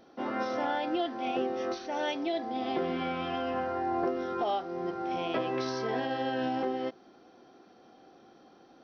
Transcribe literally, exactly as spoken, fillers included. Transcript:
Sign your name, sign your name on the picture.